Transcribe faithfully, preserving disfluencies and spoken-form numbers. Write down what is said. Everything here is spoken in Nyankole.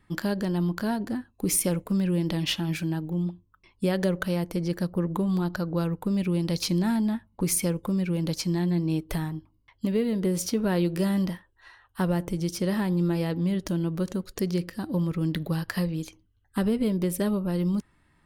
nkaaga na mukaaga kuhisya rukumi rwenda nshanju na gumwe. Yagaruka yategyeka kuruga omu mwaka gwa rukumi rwenda kinaana kuhisya rukumi rwenda kinaana n'etaano. Nibebembezi ki ba Uganda abategyekire hanyuma ya Milton Obote okutegyeka omurundi gwa kabiri. Abebembezi abo barimu